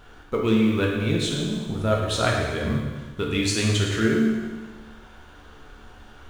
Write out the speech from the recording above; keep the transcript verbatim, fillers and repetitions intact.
But will you let me assume, without reciting them, that these things are true?